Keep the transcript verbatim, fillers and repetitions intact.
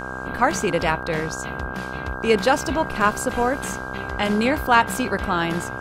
car seat adapters. The adjustable calf supports and near flat seat reclines